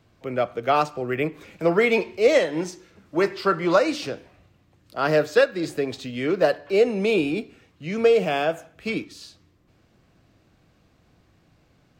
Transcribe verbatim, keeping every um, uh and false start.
Opened up the gospel reading, and the reading ends with tribulation. I have said these things to you, that in me you may have peace.